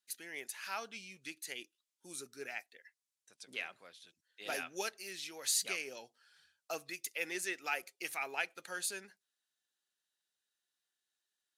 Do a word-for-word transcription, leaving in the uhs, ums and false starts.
experience, how do you dictate who's a good actor? That's a great yeah. question. Yeah. Like, what is your scale yep. of dict? And is it like, if I like the person,